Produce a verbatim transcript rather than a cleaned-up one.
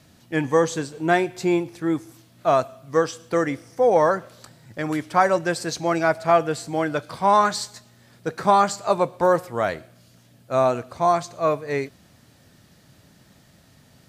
in verses nineteen through uh, verse thirty-four. And we've titled this this morning, I've titled this morning, The Cost, the Cost of a Birthright. Uh, the cost of a